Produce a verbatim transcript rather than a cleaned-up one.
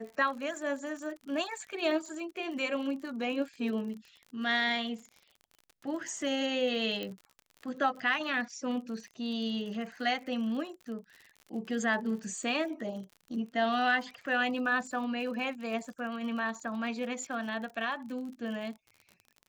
talvez às vezes nem as crianças entenderam muito bem o filme, mas por ser, por tocar em assuntos que refletem muito o que os adultos sentem, então eu acho que foi uma animação meio reversa, foi uma animação mais direcionada para adulto, né?